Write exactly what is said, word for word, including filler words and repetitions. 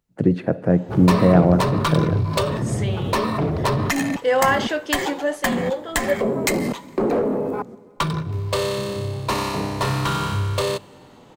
crítica até que real, assim, tá ligado? Sim. Eu acho que, tipo assim, um dos...